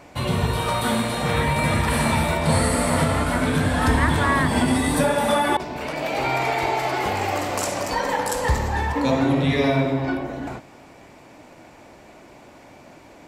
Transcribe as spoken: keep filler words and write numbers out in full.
Kemudian